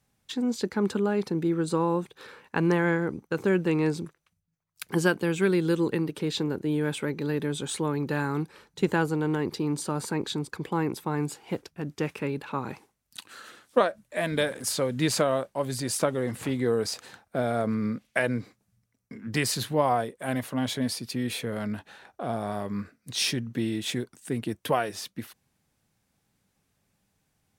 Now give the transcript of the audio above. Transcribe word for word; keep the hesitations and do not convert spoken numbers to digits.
to come to light and be resolved. And there, the third thing is is that there's really little indication that the U S regulators are slowing down. two thousand nineteen saw sanctions compliance fines hit a decade high. Right, and uh, so these are obviously staggering figures, um, and this is why any financial institution um, should be should think it twice before